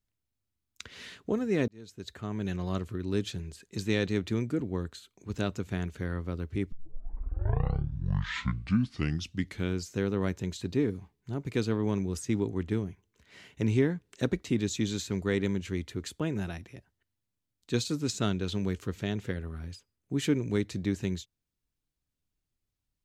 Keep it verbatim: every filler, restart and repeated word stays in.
One of the ideas that's common in a lot of religions is the idea of doing good works without the fanfare of other people. We should do things because they're the right things to do, not because everyone will see what we're doing. And here, Epictetus uses some great imagery to explain that idea. Just as the sun doesn't wait for fanfare to rise, we shouldn't wait to do things